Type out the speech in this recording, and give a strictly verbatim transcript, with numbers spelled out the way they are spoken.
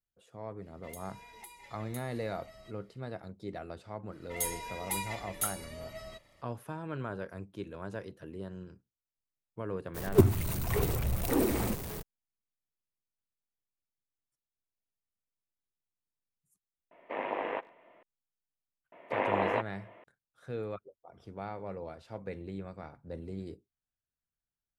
ชอบอยู่นะแบบว่าเอาง่ายๆเลยแบบรถที่มาจากอังกฤษอะเราชอบหมดเลยแต่ว่าเราไม่ชอบอัลฟาอย่างเงี้ยอัลฟามันมาจากอังกฤษหรือว่าจากอิตาเลียนว่าโลจะไม่ได้หรอจากตรงนี้ใช่ไหมคือวาโลอะคิดว่าวาโลอะชอบเบนลี่มากกว่าเบนลี่